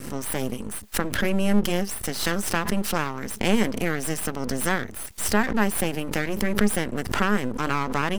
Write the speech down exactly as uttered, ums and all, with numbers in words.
full savings. From premium gifts to show-stopping flowers and irresistible desserts. Start by saving thirty-three percent with Prime on all body